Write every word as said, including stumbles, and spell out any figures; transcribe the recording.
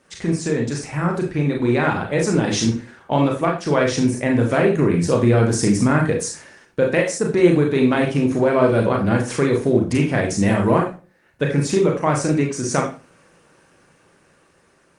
concerned just how dependent we are as a nation on the fluctuations and the vagaries of the overseas markets. But that's the bet we've been making for well over, I don't know, three or four decades now, right? The consumer price index is some